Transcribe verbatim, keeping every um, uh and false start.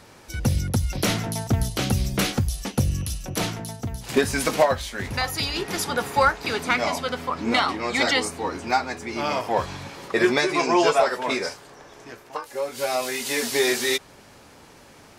This is the Park Street. Now, so you eat this with a fork? You attack no. this with a fork? No, no you don't attack just... with a fork. It's not meant to be eaten oh. with a fork. It is meant to be eaten just like a pita. Yeah, go Jolly, get busy.